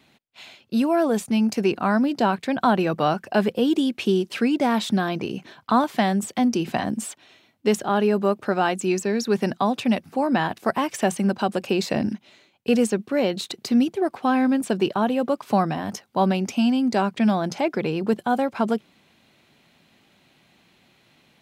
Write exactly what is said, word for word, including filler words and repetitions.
You are listening to the Army Doctrine audiobook of A D P three dash ninety, Offense and Defense. This audiobook provides users with an alternate format for accessing the publication. It is abridged to meet the requirements of the audiobook format while maintaining doctrinal integrity with other public